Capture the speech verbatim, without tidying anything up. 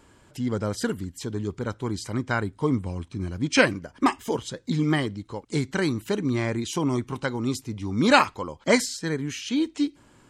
dal servizio degli operatori sanitari coinvolti nella vicenda. Ma forse il medico e i tre infermieri sono i protagonisti di un miracolo: essere riusciti